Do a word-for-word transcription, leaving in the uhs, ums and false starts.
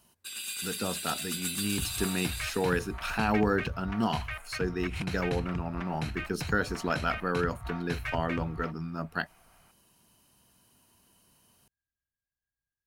that does that, that you need to make sure is it powered enough so they can go on and on and on, because curses like that very often live far longer than the practice.